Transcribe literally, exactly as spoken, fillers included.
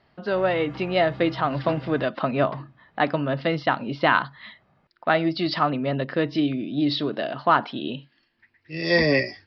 这位经验非常丰富的朋友来跟我们分享一下关于剧场里面的科技与艺术的话题。耶、yeah.